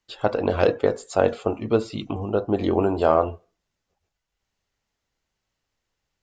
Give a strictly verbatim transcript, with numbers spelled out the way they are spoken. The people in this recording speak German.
hat eine Halbwertszeit von über siebenhundert Millionen Jahren.